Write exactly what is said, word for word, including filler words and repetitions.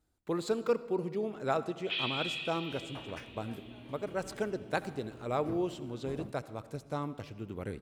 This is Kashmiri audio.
پُلسن کٔر پُرہجوٗم عدالتٕچہِ عمارژ تام گژھنٕچ وتھ بنٛد، مگر رژھ کھنٛڈ دَکہٕ دِنہٕ علاوٕ اوس مُظٲہرٕ تتھ وقتس تام تشدُد ورٲے۔